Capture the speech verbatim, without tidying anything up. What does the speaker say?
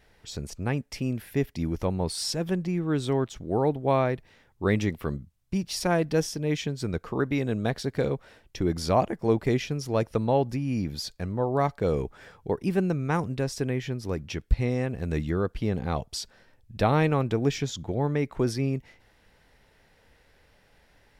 since nineteen fifty with almost seventy resorts worldwide, ranging from beachside destinations in the Caribbean and Mexico to exotic locations like the Maldives and Morocco, or even the mountain destinations like Japan and the European Alps. Dine on delicious gourmet cuisine